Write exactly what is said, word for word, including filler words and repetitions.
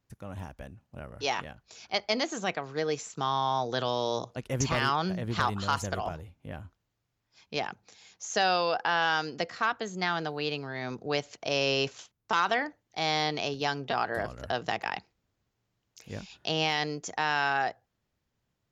going to happen, whatever. Yeah. yeah. And, and this is like a really small little like everybody, town everybody knows hospital. Everybody. Yeah. Yeah. So um, the cop is now in the waiting room with a father and a young daughter, daughter. Of, of that guy. Yeah. And uh,